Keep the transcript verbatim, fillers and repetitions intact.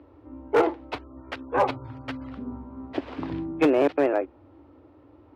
You name it, like